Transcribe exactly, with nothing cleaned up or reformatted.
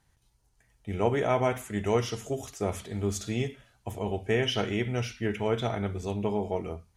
Die Lobbyarbeit für die deutsche Fruchtsaftindustrie auf europäischer Ebene spielt heute eine besondere Rolle.